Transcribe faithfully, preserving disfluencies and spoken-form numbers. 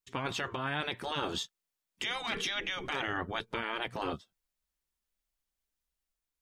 Sponsor Bionic Gloves. Do what you do better with Bionic Gloves.